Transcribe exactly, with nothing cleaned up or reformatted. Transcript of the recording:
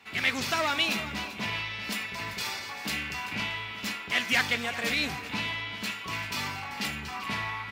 que me gustaba a mí. El día que me atreví